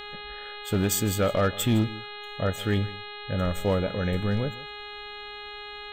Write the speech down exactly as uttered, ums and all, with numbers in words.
So this is uh, R two, R three, and R four that we're neighboring with.